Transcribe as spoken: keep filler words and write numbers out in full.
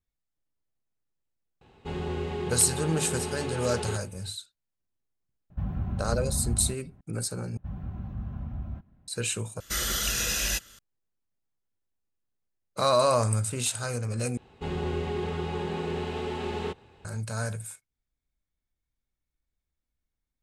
بس دول مش فاتحين دلوقتي حاجة بس. تعالى بس نسيب مثلا سيرش وخلاص. اه اه مفيش حاجة ده مليان. انت عارف.